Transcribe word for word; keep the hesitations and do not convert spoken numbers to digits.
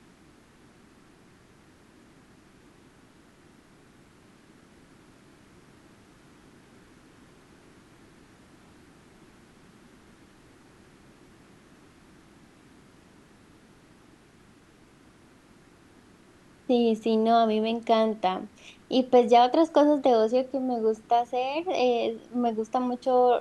Sí, sí, no, a mí me encanta. Y pues ya otras cosas de ocio que me gusta hacer, eh, me gusta mucho